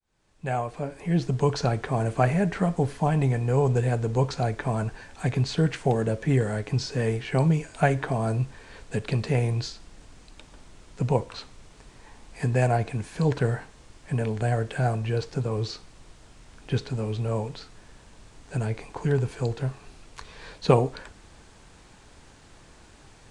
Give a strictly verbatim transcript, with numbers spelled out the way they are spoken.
Now, if I, here's the books icon. If I had trouble finding a node that had the books icon, I can search for it up here. I can say, show me icon that contains the books. And then I can filter, and it'll narrow it down just to those, just to those nodes. Then I can clear the filter. So